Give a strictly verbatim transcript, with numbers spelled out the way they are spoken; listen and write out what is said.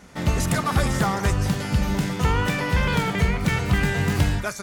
It's got my face on it. That's